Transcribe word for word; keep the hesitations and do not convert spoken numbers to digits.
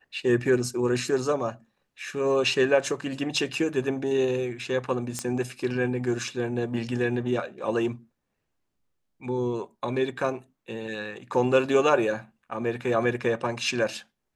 şey yapıyoruz, uğraşıyoruz ama şu şeyler çok ilgimi çekiyor. Dedim bir şey yapalım, bir senin de fikirlerini, görüşlerini, bilgilerini bir alayım. Bu Amerikan e, ikonları diyorlar ya, Amerika'yı Amerika yapan kişiler.